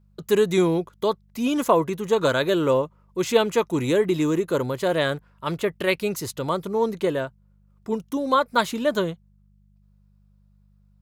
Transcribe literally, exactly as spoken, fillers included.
पत्र दिवंक तो तीन फावटीं तुज्या घरा गेल्लो अशी आमच्या कुरियर डिलिव्हरी कर्मचाऱ्यान आमच्या ट्रॅकिंग सिस्टमांत नोंद केल्या, पूण तूं मात नाशिल्लें थंय.